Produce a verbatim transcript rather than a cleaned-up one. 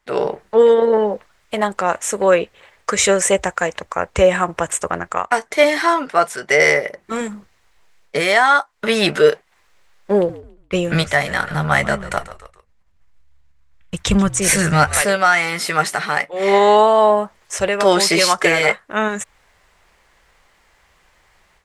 と、おー。え、なんかすごい、屈強性高いとか、低反発とかなんか、あ、低反発で、うん。エアウィーブおーって言うんです。みたいな名前だった。え、気持ちいいですね、や数万、っぱり。数万円しました。はい。おー、それは投資高級して、枕だ。うん。